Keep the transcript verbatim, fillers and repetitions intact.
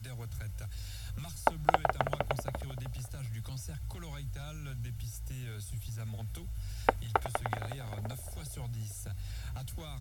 des retraites. Mars bleu est un mois consacré au dépistage du cancer colorectal, dépisté suffisamment tôt. Il peut se guérir neuf fois sur dix. À Thouars,